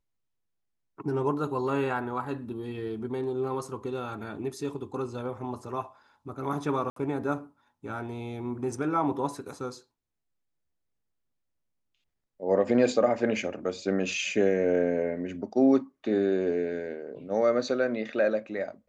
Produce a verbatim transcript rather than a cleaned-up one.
انا برضك والله يعني واحد ب- بما ان انا مصر وكده، انا نفسي ياخد الكره الذهبيه محمد صلاح. ما كان واحد شبه رافينيا ده، يعني بالنسبه لي لاعب متوسط اساسا. هو رافينيا الصراحة فينيشر، بس مش مش بقوة آه، ان هو مثلا يخلق لك لعب.